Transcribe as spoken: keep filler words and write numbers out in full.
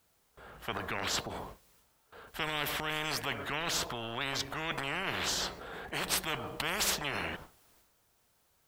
for the gospel. For my friends, the gospel is good news. It's the best news.